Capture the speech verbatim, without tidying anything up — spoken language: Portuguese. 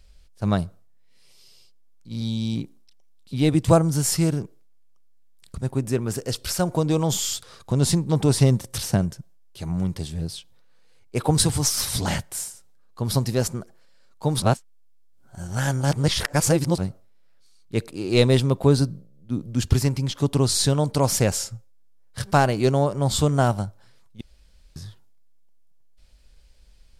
também. E, e habituar-nos a ser, como é que eu ia dizer, mas a expressão quando eu, não, quando eu sinto que não estou a ser interessante, que é muitas vezes, é como se eu fosse flat, como se não tivesse, como se é, é a mesma coisa do, dos presentinhos que eu trouxe. Se eu não trouxesse, reparem, eu não, não sou nada.